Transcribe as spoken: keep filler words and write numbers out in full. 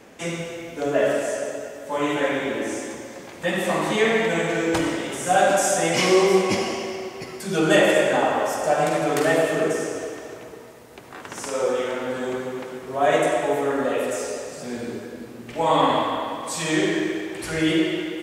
in the left, forty-five degrees. Then from here, you're going to do the exact same move to the left now, starting with the left foot. So you're going to do right over left. So one, two, three,